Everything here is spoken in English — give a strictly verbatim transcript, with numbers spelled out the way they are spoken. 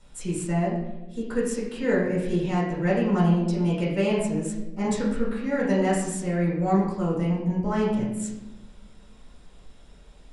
He said he could secure if he had the ready money to make advances and to procure the necessary warm clothing and blankets.